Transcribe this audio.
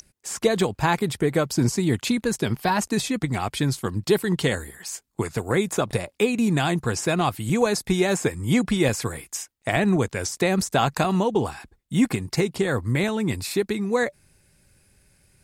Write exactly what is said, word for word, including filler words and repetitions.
Schedule package pickups and see your cheapest and fastest shipping options from different carriers, with rates up to eighty-nine percent off U S P S and U P S rates. And with the Stamps dot com mobile app, you can take care of mailing and shipping where